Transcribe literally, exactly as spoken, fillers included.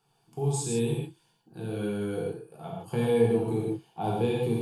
poser euh, après donc, avec